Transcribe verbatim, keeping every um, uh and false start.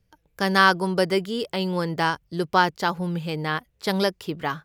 ꯀꯅꯥꯒꯨꯝꯕꯗꯒꯤ ꯑꯩꯉꯣꯟꯗ ꯂꯨꯄꯥ ꯆꯍꯨꯝ ꯍꯦꯟꯅ ꯆꯪꯂꯛꯈꯤꯕ꯭ꯔꯥ?